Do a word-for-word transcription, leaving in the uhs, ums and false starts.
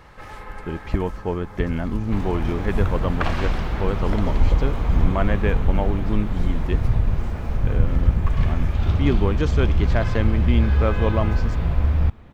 böyle pivot forvet denilen uzun boylu hedef adam olacak forvet alınmamıştı. Mane de ona uygun değildi. Ee, yani bir yıl boyunca söyledik. Geçen sene Münih'in biraz zorlanmasını